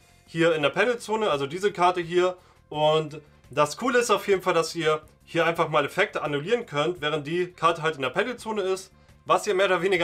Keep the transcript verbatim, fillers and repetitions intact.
hier in der Panelzone, also diese Karte hier. Und das Coole ist auf jeden Fall, dass ihr hier einfach mal Effekte annullieren könnt, während die Karte halt in der Panelzone ist. Was ihr mehr oder weniger